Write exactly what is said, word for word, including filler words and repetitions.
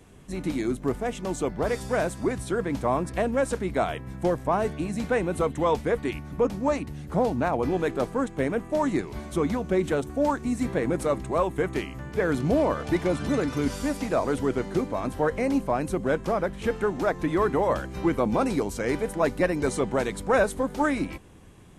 Easy to use Professional Soubrette Express with serving tongs and recipe guide for five easy payments of twelve fifty. But wait, call now and we'll make the first payment for you, so you'll pay just four easy payments of twelve fifty. There's more, because we'll include fifty dollars worth of coupons for any fine Soubrette product shipped direct to your door. With the money you'll save, it's like getting the Soubrette Express for free.